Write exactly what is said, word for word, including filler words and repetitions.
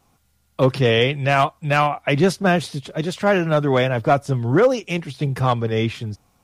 Okay, now now I just managed to I just tried it another way, and I've got some really interesting combinations